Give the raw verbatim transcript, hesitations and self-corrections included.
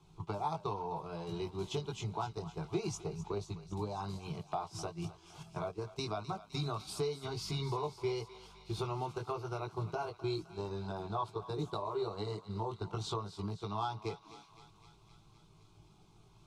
superato eh, le duecentocinquanta interviste in questi due anni e passa di Radioattiva al Mattino, segno e simbolo che ci sono molte cose da raccontare qui nel nostro territorio e molte persone si mettono anche